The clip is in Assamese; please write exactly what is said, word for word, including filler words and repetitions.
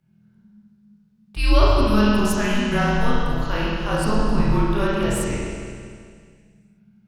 তিৱা সোণোৱাল কছাৰী ব্ৰাহ্মণ গোসাঁই হাজং কৈৱৰ্ত আদি আছে।